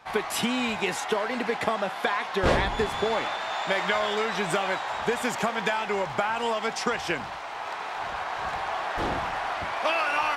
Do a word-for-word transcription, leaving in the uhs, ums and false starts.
Fatigue is starting to become a factor at this point. Make no illusions of it. This is coming down to a battle of attrition.